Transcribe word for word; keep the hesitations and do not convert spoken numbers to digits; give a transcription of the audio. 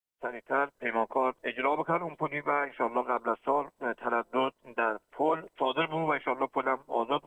سریعتر پیمانکار اجرا بکنه اون پلی و انشالله قبل از سال تردد در پل صادر بود و انشالله پلم آزاد